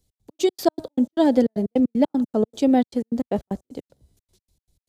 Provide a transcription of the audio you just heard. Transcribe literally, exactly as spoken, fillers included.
Bu gün saat on iki radələrində Milli Onkologiya Mərkəzində vəfat edib.